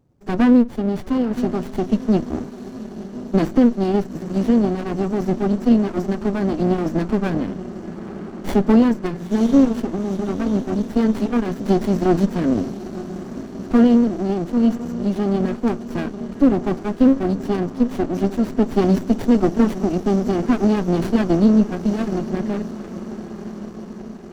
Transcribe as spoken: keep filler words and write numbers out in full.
Stadami przemieszczają się goście pikniku. Następnie jest zbliżenie na radiowozy policyjne oznakowane i nieoznakowane. Przy pojazdach znajdują się umundurowani policjanci oraz dzieci z rodzicami. W kolejnym ujęciu jest zbliżenie na chłopca, który pod okiem policjantki przy użyciu specjalistycznego proszku i pędzelka ujawnia ślady linii papilarnych na kartce.